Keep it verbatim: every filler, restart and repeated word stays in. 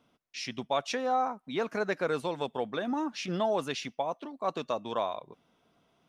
Și după aceea el crede că rezolvă problema și nouăzeci și patru, că atât a dura